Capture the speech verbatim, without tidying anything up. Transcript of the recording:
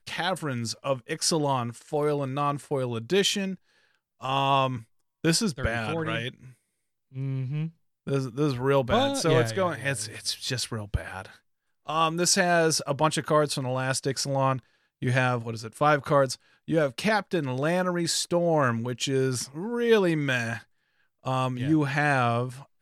Caverns of Ixalan foil and non-foil edition. Um, this is bad, right? Mm-hmm. This, this is real bad. Well, so yeah, it's going, yeah, yeah, it's, yeah. it's just real bad. Um, this has a bunch of cards from the last Ixalan. You have, what is it? Five cards. You have Captain Lannery Storm, which is really meh. Um, yeah. You have